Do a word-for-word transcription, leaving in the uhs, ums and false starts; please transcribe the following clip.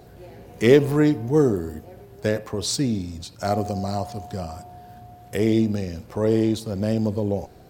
every word that proceeds out of the mouth of God. Amen. Praise the name of the Lord.